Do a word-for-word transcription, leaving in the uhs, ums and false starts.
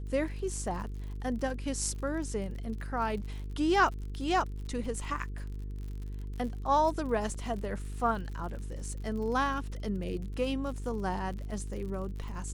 There he sat and dug his spurs in and cried, "Gee up, gee up," to his hack. And all the rest had their fun out of this, and laughed and made game of the lad as they rode past